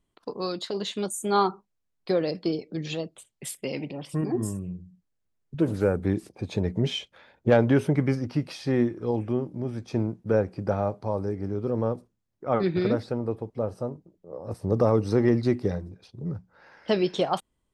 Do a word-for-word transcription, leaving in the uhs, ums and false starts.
e, çalışmasına göre bir ücret isteyebilirsiniz. Hmm. Bu da güzel bir seçenekmiş. Yani diyorsun ki biz iki kişi olduğumuz için belki daha pahalıya geliyordur ama Hı hı. arkadaşlarını da toplarsan aslında daha ucuza gelecek yani diyorsun, değil mi? Tabii ki